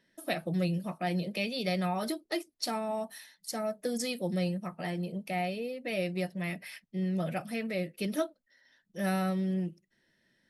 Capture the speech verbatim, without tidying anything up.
Sức khỏe của mình, hoặc là những cái gì đấy nó giúp ích cho cho tư duy của mình, hoặc là những cái về việc mà, ừm, mở rộng thêm về kiến thức. Ờm.